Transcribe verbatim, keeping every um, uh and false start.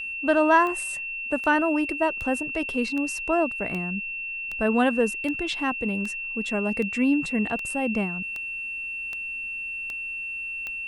But alas, the final week of that pleasant vacation was spoiled for Anne by one of those impish happenings which are like a dream turned upside down.